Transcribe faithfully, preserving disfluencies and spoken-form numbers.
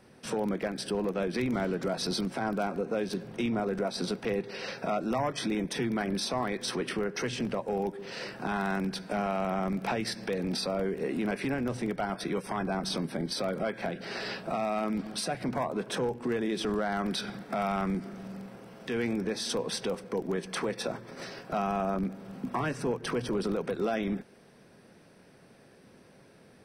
form against all of those email addresses and found out that those email addresses appeared uh, largely in two main sites, which were attrition dot org and um, Pastebin. So, you know, if you know nothing about it, you'll find out something. So, okay. Um, second part of the talk really is around um, doing this sort of stuff, but with Twitter. Um, I thought Twitter was a little bit lame.